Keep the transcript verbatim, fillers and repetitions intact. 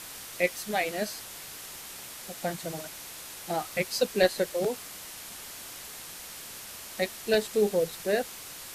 x minus uh, x plus two x plus two whole square